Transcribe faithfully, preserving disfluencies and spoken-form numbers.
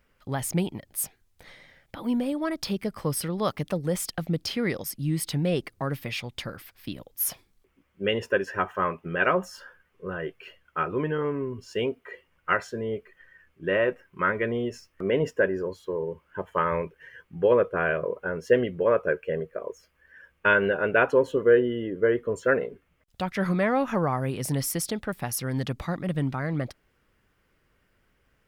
less maintenance. But we may want to take a closer look at the list of materials used to make artificial turf fields. Many studies have found metals like aluminum, zinc, arsenic, lead, manganese. Many studies also have found volatile and semi-volatile chemicals. And, and that's also very, very concerning. Doctor Homero Harari is an assistant professor in the Department of Environmental